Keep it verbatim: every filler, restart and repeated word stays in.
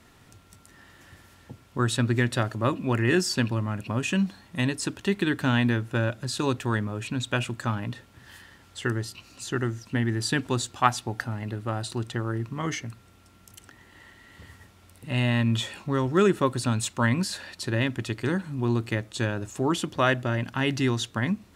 We're simply going to talk about what it is, simple harmonic motion, and it's a particular kind of uh, oscillatory motion, a special kind, sort of, a, sort of maybe the simplest possible kind of oscillatory motion. And we'll really focus on springs today in particular. We'll look at uh, the force applied by an ideal spring,